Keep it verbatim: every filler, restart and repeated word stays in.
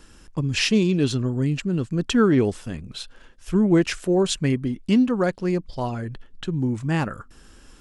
A machine is an arrangement of material things through which force may be indirectly applied to move matter.